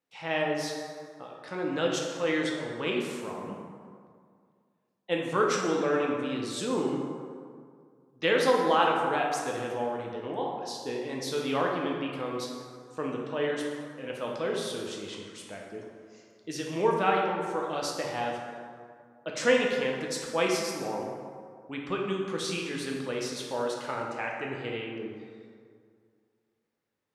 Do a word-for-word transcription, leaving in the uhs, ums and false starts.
has uh, kind of nudged players away from. And virtual learning via Zoom, there's a lot of reps that have already been lost. And so the argument becomes, from the players, N F L Players Association perspective, is it more valuable for us to have a training camp that's twice as long? We put new procedures in place as far as contact and hitting and